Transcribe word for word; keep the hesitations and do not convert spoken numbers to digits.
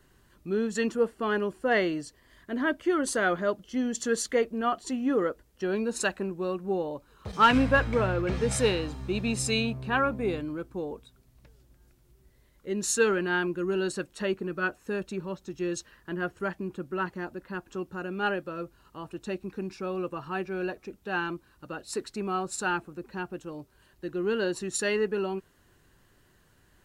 moves into a final phase, and how Curaçao helped Jews to escape Nazi Europe during the Second World War. I'm Yvette Rowe, and this is B B C Caribbean Report. In Suriname, guerrillas have taken about thirty hostages and have threatened to black out the capital Paramaribo after taking control of a hydroelectric dam about sixty miles south of the capital. The guerrillas, who say they belong